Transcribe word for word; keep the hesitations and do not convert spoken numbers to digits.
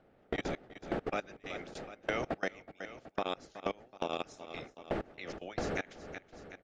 music, music by the names Do, Re, Mi, Fa, Sol, La, Si, a voice X, X, X.